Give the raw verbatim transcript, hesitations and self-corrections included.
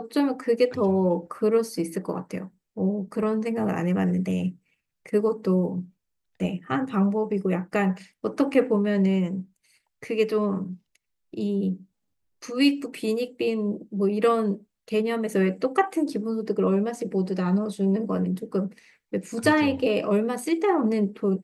어쩌면 그게 그죠. 더 그럴 수 있을 것 같아요. 오, 그런 생각을 안 해봤는데, 그것도, 네, 한 방법이고, 약간, 어떻게 보면은, 그게 좀, 이, 부익부, 빈익빈, 뭐 이런 개념에서 왜 똑같은 기본소득을 얼마씩 모두 나눠주는 거는 조금, 왜 그죠. 부자에게 얼마 쓸데없는 돈,